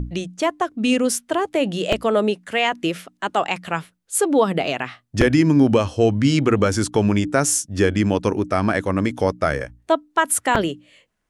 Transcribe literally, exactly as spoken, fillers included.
dicetak biru strategi ekonomi kreatif atau ekraf sebuah daerah. Jadi mengubah hobi berbasis komunitas jadi motor utama ekonomi kota ya? Tepat sekali.